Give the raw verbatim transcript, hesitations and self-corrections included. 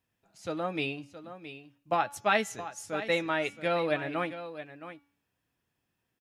Salome, Salome bought spices, bought spices so that they might so go, they and, might anoint. go and anoint